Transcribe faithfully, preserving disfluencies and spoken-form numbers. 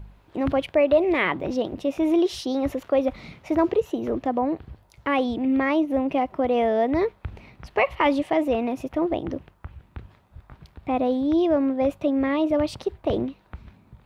Não pode perder nada, gente. Esses lixinhos, essas coisas, vocês não precisam, tá bom? Aí, mais um que é a coreana. Super fácil de fazer, né? Vocês estão vendo. Pera aí, vamos ver se tem mais. Eu acho que tem.